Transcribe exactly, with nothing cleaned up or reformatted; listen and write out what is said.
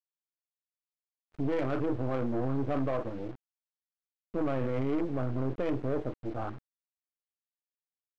你讓佢小朋友冇安心多謝你，因為你為我哋釘死喺十字架，